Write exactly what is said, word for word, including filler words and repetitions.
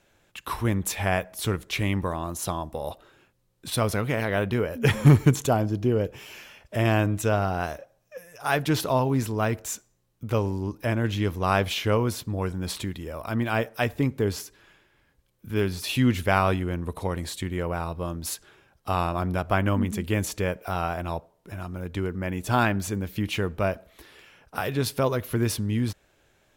quintet sort of chamber ensemble. So I was like, okay, I got to do it. It's time to do it. And uh, I've just always liked the energy of live shows more than the studio. I mean, I, I think there's there's huge value in recording studio albums. Um, I'm not by no means against it, uh, and I'll and I'm going to do it many times in the future. But I just felt like for this music,